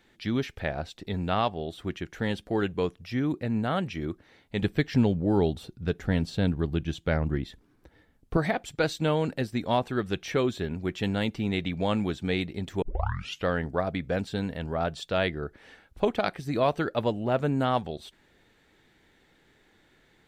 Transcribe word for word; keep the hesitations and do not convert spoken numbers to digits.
Jewish past in novels which have transported both Jew and non-Jew into fictional worlds that transcend religious boundaries. Perhaps best known as the author of The Chosen, which in nineteen eighty-one was made into a starring Robbie Benson and Rod Steiger, Potok is the author of eleven novels.